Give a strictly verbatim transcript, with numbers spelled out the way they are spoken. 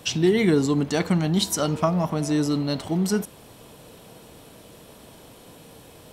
Schläge, so mit der können wir nichts anfangen, auch wenn sie hier so nett rumsitzt.